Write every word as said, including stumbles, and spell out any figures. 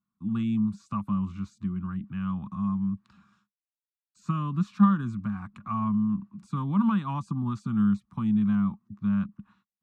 lame stuff I was just doing right now. Um, so this chart is back. Um, so one of my awesome listeners pointed out that